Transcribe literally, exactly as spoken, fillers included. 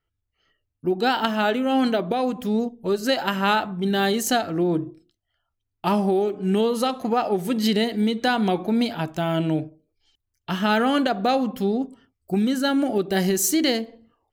ruga ahari round about oze aha Binayisa road, aho noza kuba ovugire mita makumi ataano. Aha round about gumizamu otahetsire